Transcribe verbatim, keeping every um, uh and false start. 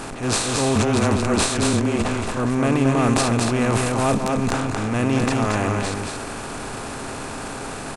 His soldiers have pursued me for many months, and we have fought many times.